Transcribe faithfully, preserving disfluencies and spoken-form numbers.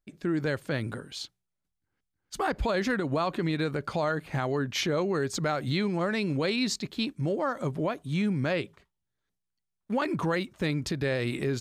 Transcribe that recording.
through their fingers. It's my pleasure to welcome you to the Clark Howard Show, where it's about you learning ways to keep more of what you make. One great thing today is